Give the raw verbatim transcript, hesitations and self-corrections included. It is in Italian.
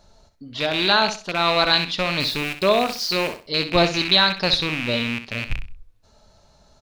giallastra o arancione sul dorso e quasi bianca sul ventre.